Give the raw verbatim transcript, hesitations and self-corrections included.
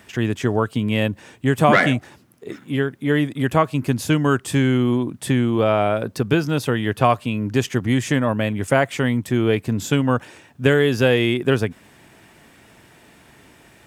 industry that you're working in. You're talking, right. you're you're you're talking consumer to to uh, to business, or you're talking distribution or manufacturing to a consumer. There is a there's a